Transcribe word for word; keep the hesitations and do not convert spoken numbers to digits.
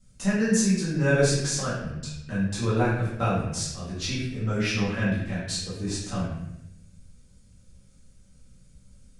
Tendency to nervous excitement and to a lack of balance are the chief emotional handicaps of this time.